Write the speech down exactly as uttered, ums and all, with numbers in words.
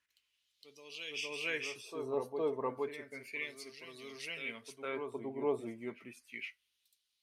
Продолжающийся застой в работе конференции по разоружению ставит под угрозу ее престиж.